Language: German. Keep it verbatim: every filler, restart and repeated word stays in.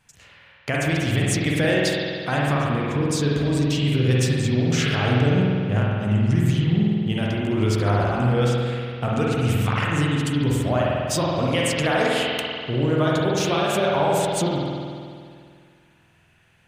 Ganz wichtig, wenn es dir gefällt, einfach eine kurze positive Rezension schreiben, ja, eine Review, je nachdem, wo du das gerade anhörst. Da würde ich mich wahnsinnig drüber freuen. So, und jetzt gleich, ohne weitere Umschweife, auf zum